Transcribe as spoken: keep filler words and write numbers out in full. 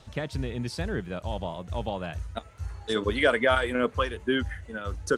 catch in the in the center of that of all of all that. Yeah, well, you got a guy, you know, played at Duke, you know, took